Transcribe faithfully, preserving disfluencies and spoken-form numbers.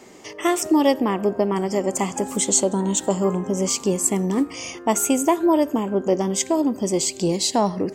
هفت مورد مربوط به مناطق تحت پوشش دانشگاه علوم پزشکی سمنان و سیزده مورد مربوط به دانشگاه علوم پزشکی شاهرود.